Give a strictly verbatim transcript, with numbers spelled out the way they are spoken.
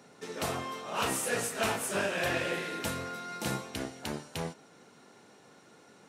A se ztracenej.